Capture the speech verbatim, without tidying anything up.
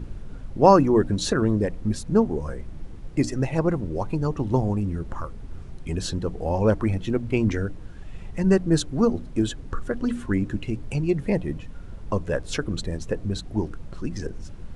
While you are considering that Miss Milroy is in the habit of walking out alone in your park, innocent of all apprehension of danger, and that Miss Gwilt is perfectly free to take any advantage of that circumstance that Miss Gwilt pleases,